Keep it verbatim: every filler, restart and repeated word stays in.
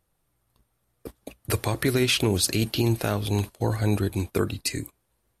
The population was eighteen thousand four hundred and thirty-two.